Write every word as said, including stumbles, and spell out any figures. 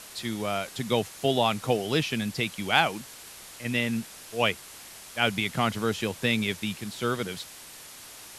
to uh, to go full-on coalition and take you out. And then, boy, that would be a controversial thing if the Conservatives